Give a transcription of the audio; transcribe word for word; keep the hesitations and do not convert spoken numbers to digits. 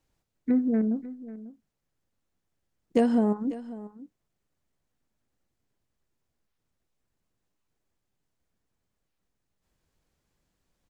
Uhum. Aham.